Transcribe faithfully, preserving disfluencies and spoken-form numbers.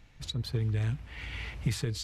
I'm sitting down. He said,